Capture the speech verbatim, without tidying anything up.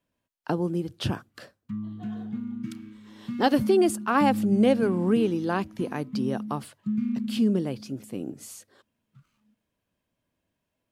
I will need a truck. Now, the thing is, I have never really liked the idea of accumulating things.